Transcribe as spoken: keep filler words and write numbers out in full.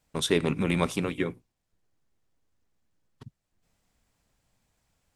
No sé, me, me lo imagino yo.